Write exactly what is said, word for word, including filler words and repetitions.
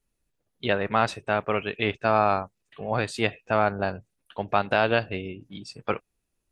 y además estaba, proye- estaba, como vos decías, estaban la- con pantallas y, y se pro-